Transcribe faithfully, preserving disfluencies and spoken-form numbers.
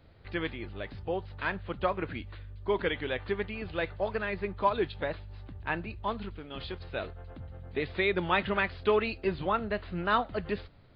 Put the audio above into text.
activities like sports and photography, co-curricular activities like organizing college fests, and the entrepreneurship cell. They say the Micromax story is one that's now a dis